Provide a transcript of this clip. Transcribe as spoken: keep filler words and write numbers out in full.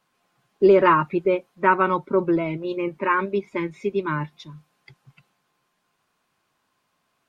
Le rapide davano problemi in entrambi i sensi di marcia.